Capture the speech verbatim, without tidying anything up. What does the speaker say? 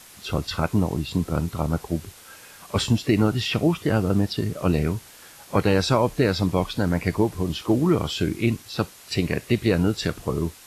tolv tretten år i sådan en børnedramagruppe, og synes, det er noget af det sjoveste, jeg har været med til at lave. Og da jeg så opdager som voksen, at man kan gå på en skole og søge ind, så tænker jeg, at det bliver jeg nødt til at prøve.